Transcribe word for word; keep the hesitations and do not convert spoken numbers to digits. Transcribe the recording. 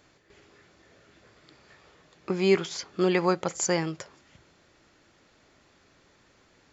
вирус нулевой пациент